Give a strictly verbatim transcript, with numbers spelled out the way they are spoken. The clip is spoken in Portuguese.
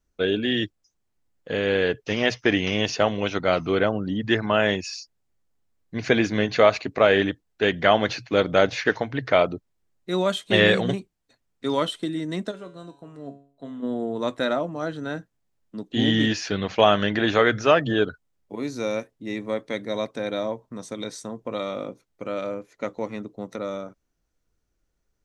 Ele é, tem a experiência, é um bom jogador, é um líder, mas infelizmente eu acho que para ele pegar uma titularidade fica complicado. Eu acho que É ele um, nem, eu acho que ele nem tá jogando como, como lateral mais, né? No clube. isso, no Flamengo ele joga de zagueiro. Pois é. E aí vai pegar lateral na seleção para para ficar correndo contra